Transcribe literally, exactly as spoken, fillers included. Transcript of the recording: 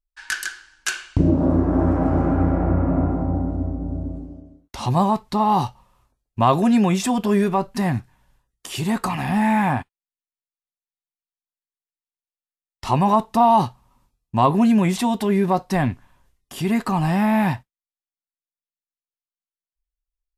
たまがった。孫にも衣装というバッテン。綺麗かね。たまがった。孫にも衣装というバッテン。綺麗かね。